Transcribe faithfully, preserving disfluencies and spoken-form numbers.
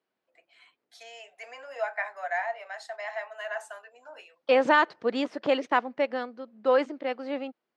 que diminuiu a carga horária, mas também a remuneração diminuiu. Exato, por isso que eles estavam pegando dois empregos de vinte